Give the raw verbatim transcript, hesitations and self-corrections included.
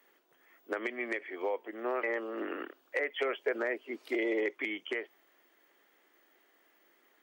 να μην είναι φυγόπινο, ε, έτσι ώστε να έχει και ποιικές